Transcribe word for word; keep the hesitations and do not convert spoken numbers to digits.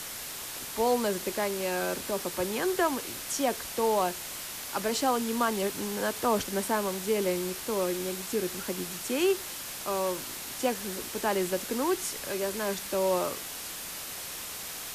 полное затыкание ртов оппонентам. Те, кто обращал внимание на то, что на самом деле никто не агитирует выходить детей, тех пытались заткнуть. Я знаю, что